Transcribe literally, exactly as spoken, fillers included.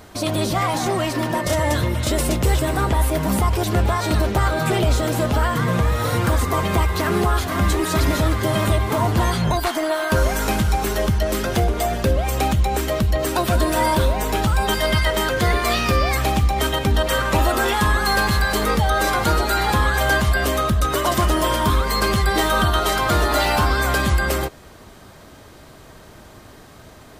J'ai déjà échoué, je n'ai pas peur. Je sais que je viens d'en bas, c'est pour ça que je me bats. Je ne peux pas reculer, je ne veux pas. Quand tu t'attaques à moi, tu me cherches mais je ne te réponds pas. On veut de l'or, on veut de l'or, on veut de l'or, on veut de l'or.